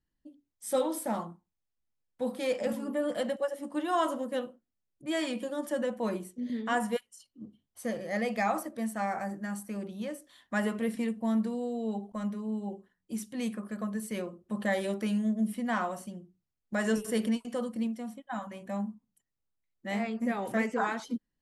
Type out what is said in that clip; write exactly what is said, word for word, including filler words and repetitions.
Solução. Porque eu fico, Uhum. pergun- eu- depois eu fico curiosa, porque eu- e aí, o que aconteceu depois? Uhum. Às vezes cê- é legal você pensar as- nas teorias, mas eu prefiro quando quando explica o que aconteceu, porque aí eu tenho um, um final, assim. Mas eu sei que Sim. nem todo crime tem um final, né? Então, É, né? então, Faz mas eu acho, parte.